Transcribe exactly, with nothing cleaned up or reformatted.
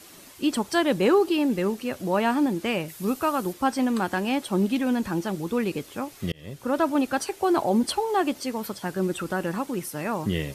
이 적자를 메우긴 메우어야 하는데 물가가 높아지는 마당에 전기료는 당장 못 올리겠죠. 예. 그러다 보니까 채권을 엄청나게 찍어서 자금을 조달을 하고 있어요. 예.